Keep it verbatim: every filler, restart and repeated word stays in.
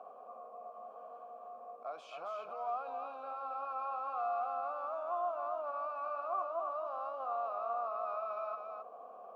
أشهد أن لا